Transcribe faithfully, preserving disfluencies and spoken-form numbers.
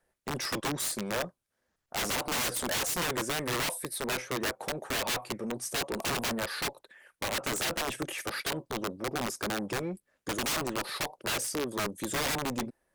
introducen, ne? Also hat man ja zum ersten Mal gesehen, wie Ruffy zum Beispiel ja Conqueror Haki benutzt hat und alle waren ja schockt. Man hat ja selber nicht wirklich verstanden, worum es genau ging. Wieso waren die doch schockt, weißt du? So, wieso haben die die